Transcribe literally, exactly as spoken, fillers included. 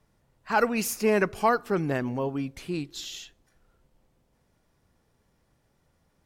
How do we stand apart from them? Well, we teach